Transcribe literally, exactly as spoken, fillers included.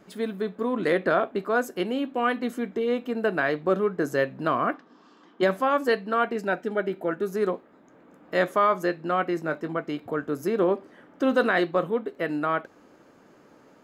which will be proved later, because any point if you take in the neighborhood z naught, f of z naught is nothing but equal to zero. F of z naught is nothing but equal to zero through the neighborhood n naught.